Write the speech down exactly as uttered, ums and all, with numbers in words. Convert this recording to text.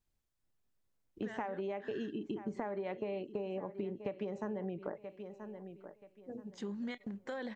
Y Claro. sabría que, y, y- y sabría que, que, opin- qué piensan de mí, pues. Chusmean todas las